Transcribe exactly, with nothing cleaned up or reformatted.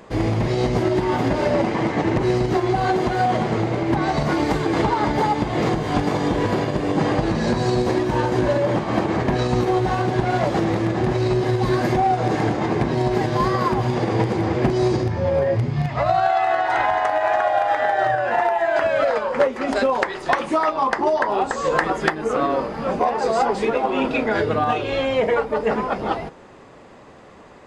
Ik ben